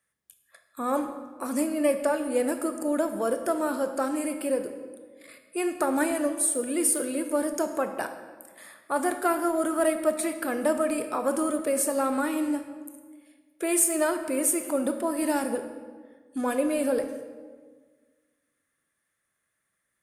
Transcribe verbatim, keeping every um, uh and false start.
ஆம், அதை நினைத்தால் எனக்கு கூட வருத்தமாகத்தான் இருக்கிறது. என் தமையனும் சொல்லி சொல்லி வருத்தப்பட்டான். அதற்காக ஒருவரை பற்றி கண்டபடி அவதூறு பேசலாமா என்ன? பேசினால் பேசிக்கொண்டு போகிறார்கள். மணிமேகலை